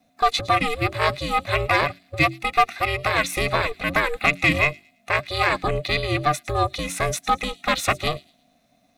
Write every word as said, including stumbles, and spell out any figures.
कुछ बड़े विभागीय भंडार व्यक्तिगत खरीदार सेवाएं प्रदान करते हैं ताकि आप उनके लिए वस्तुओं की संस्तुति कर सकें।